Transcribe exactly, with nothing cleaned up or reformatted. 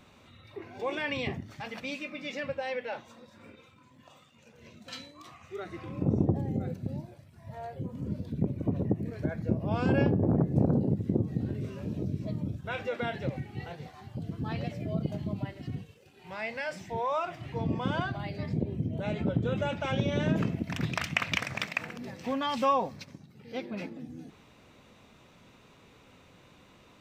बोलना नहीं है। हाँ जी, बी की पोजीशन बताएं बेटा। पूरा बैठ जाओ और बैठ जाओ बैठ जाओ। हाँ जी, minus four comma minus two minus four comma minus two. Very good, जोरदार तालियां। गुना दो, एक मिनट